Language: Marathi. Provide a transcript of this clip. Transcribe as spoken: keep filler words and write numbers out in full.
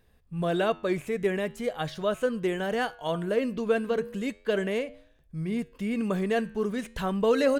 मला पैसे देण्याचे आश्वासन देणाऱ्या ऑनलाइन दुव्यांवर क्लिक करणे मी तीन महिन्यांपूर्वीच थांबवले होते.